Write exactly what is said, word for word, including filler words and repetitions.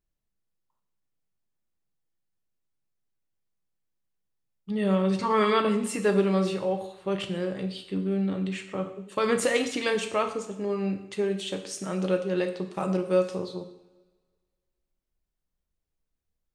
Ja, also ich glaube, wenn man da hinzieht, da würde man sich auch voll schnell eigentlich gewöhnen an die Sprache. Vor allem, wenn es ja eigentlich die gleiche Sprache ist, halt nur ein theoretisch ein bisschen anderer Dialekt und ein paar andere Wörter so.